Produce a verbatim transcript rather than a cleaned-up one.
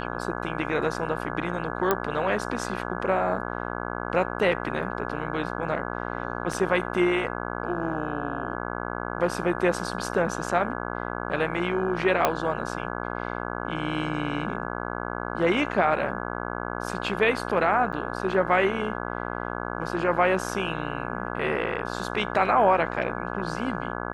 você tem degradação da fibrina no corpo, não é específico para para T E P, né? Para tromboembolismo pulmonar. Você vai ter o você vai ter essa substância, sabe? Ela é meio geral, zona assim. E e aí, cara, se tiver estourado, você já vai você já vai assim, é, suspeitar na hora, cara. Inclusive,